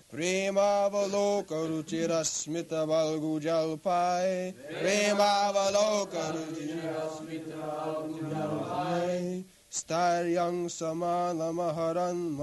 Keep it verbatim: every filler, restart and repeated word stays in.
Premavalokaruchirasmitavalgujalpai, Premavalokaruchirasmitavalgujalpai, Staryang Samanamaharan